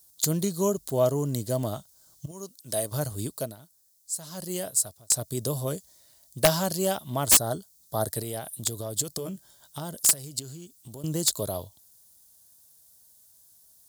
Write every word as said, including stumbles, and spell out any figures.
ᱪᱚᱱᱰᱤᱜᱚᱲ ᱯᱚᱣᱨᱚ ᱱᱤᱜᱚᱢᱟᱜ ᱢᱩᱲᱩᱫ ᱫᱟᱭᱵᱷᱟᱨ ᱦᱩᱭᱩᱜ ᱠᱟᱱᱟ ᱥᱟᱦᱟᱨ ᱨᱮᱭᱟᱜ ᱥᱟᱯᱷᱟ ᱥᱟᱯᱷᱤ ᱫᱚᱦᱚᱭ, ᱰᱟᱦᱟᱨ ᱨᱮᱭᱟᱜ ᱢᱟᱨᱥᱟᱞ, ᱯᱟᱨᱠ ᱨᱮᱭᱟᱜ ᱡᱚᱜᱟᱣ ᱡᱚᱛᱚᱱ ᱟᱨ ᱥᱟᱹᱦᱤᱡᱩᱦᱤ ᱵᱚᱱᱫᱮᱡ ᱠᱚᱨᱟᱣ ᱾